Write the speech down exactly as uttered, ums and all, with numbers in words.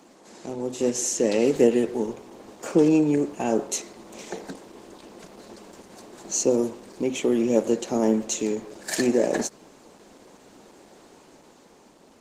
I will just say that it will clean you out. So make sure you have the time to do that.